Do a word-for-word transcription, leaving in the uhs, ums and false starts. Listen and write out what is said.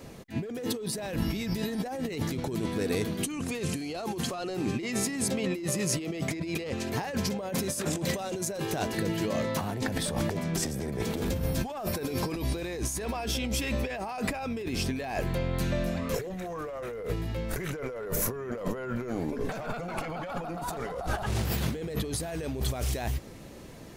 Mehmet Özer birbirinden renkli konukları, Türk ve dünya mutfağının leziz mi leziz yemekleriyle her cumartesi mutfağınıza tat katıyor. Harika bir sohbet sizleri bekliyorum. Bu haftanın konukları Sema Şimşek ve Hakan Meriçliler. Hamurları, pideleri fırına verdin mi? Çapkınlık yapıp yapmadığını soruyor. Mehmet Özer'le mutfakta